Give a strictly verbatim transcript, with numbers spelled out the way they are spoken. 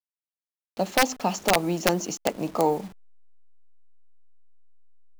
The first cluster of reasons is technical.